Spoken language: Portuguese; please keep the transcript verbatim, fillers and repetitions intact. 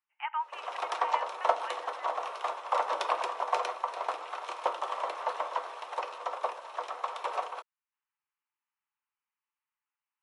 É bom que a gente descarrega super coisa, né?